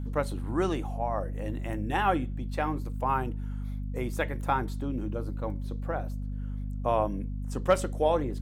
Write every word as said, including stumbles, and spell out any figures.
The press is really hard, and, and now you'd be challenged to find a second-time student who doesn't come suppressed. Um, suppressor quality is